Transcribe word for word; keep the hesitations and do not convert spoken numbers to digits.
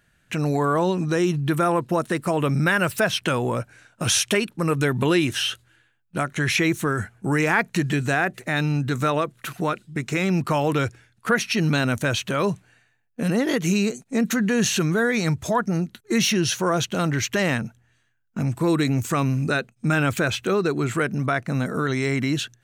world, they developed what they called a manifesto, a, a statement of their beliefs. Doctor Schaeffer reacted to that and developed what became called a Christian manifesto. And in it, he introduced some very important issues for us to understand. I'm quoting from that manifesto that was written back in the early eighties.